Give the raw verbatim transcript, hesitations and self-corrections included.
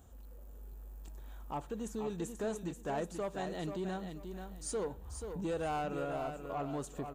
After this we will discuss the types of an antenna. So there are uh, almost fifty